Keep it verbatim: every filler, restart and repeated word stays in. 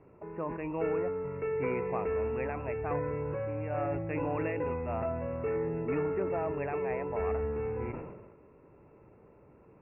Cho cây ngô nhé, thì khoảng mười lăm ngày sau khi uh, cây ngô lên được uh, như hôm trước uh, mười lăm ngày em bỏ đó,